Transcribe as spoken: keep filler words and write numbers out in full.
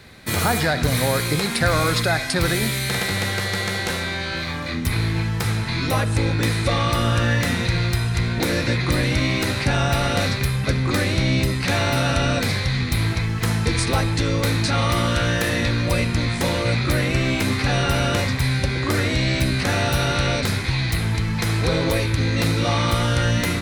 hijacking, or any terrorist activity. Life will be fine with a green card, a green card. It's like doing time, waiting for a green card, a green card. We're waiting in line.